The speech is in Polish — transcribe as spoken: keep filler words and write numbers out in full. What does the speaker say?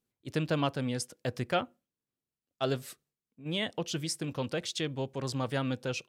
I tym tematem jest etyka, ale w nieoczywistym kontekście, bo porozmawiamy też